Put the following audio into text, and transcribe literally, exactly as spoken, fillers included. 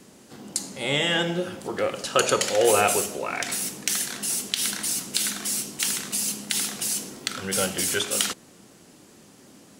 And we're going to touch up all that with black. And we're going to do just a